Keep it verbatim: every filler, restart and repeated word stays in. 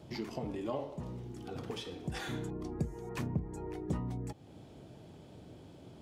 Je vais prendre l'élan. À la prochaine.